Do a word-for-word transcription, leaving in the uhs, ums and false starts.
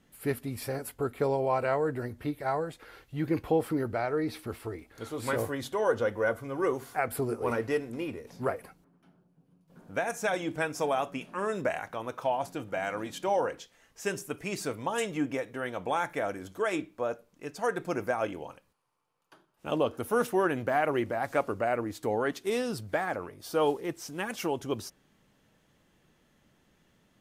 fifty cents per kilowatt hour during peak hours, you can pull from your batteries for free. This was my so, free storage I grabbed from the roof. Absolutely. When I didn't need it. Right. That's how you pencil out the earn back on the cost of battery storage. Since the peace of mind you get during a blackout is great, but it's hard to put a value on it. Now look, the first word in battery backup or battery storage is battery, so it's natural to obsess